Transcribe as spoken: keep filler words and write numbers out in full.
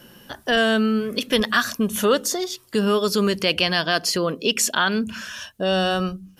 Ähm, ich bin achtundvierzig, gehöre somit der Generation X an. Ähm,